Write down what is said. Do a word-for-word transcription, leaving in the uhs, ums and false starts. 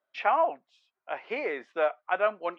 chance of his that I don't want